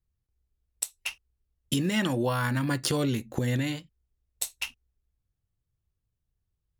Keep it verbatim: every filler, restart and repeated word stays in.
Ineno warna macol i kwene?